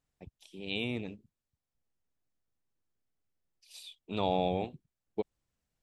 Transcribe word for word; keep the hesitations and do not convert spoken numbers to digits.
¿A quién? No.